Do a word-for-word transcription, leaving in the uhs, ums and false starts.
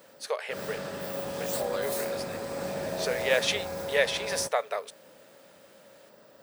It's got him written, written all over it, hasn't it? So yeah, she yeah she's a standout.